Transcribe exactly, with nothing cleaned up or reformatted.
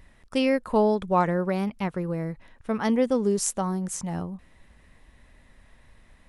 Clear, cold water ran everywhere from under the loose thawing snow.